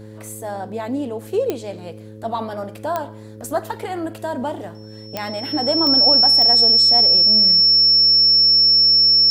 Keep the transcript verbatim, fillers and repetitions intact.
بس بيعني له في رجال هيك طبعا منهم كتار، بس ما تفكري انه كتار برا. يعني نحن دائما بنقول بس الرجل الشرقي